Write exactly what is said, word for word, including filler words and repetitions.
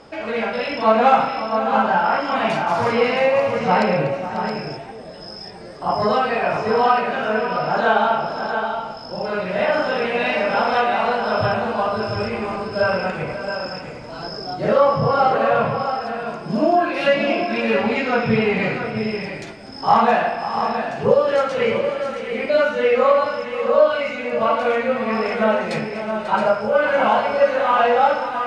அப்படியே அப்பதான் கேட்கிறேன் சிவா என்ன ராஜா உங்களுக்கு நேரம் சொல்கிறேன் ராஜா காலத்துல பண்ணு பார்த்து சொல்லி கொடுத்தாரு ஏதோ போராட நேரம் நூல் இலையை நீங்கள் உயிர் வைப்பீர்கள் ஆக ஜோதிடத்தை இன்டர் செய்தோ சோதனை செய்து பார்க்க வேண்டும் என்று எண்ணாதீர்கள் அந்த போராட ஆதிக்கத்தினால்தான்